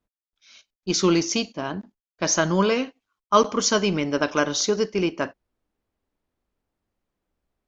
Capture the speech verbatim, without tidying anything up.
I sol·liciten que s'anul·le el procediment de declaració d'utilitat